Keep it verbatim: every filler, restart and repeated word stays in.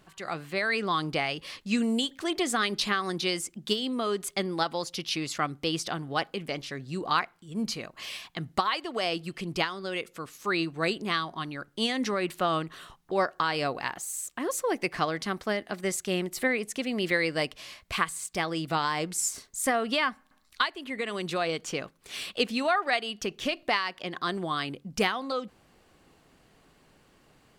After a very long day, uniquely designed challenges, game modes, and levels to choose from based on what adventure you are into. And by the way, you can download it for free right now on your Android phone or iOS. I also like the color template of this game. It's very, it's giving me very like pastel-y vibes. So yeah, I think you're going to enjoy it too. If you are ready to kick back and unwind, download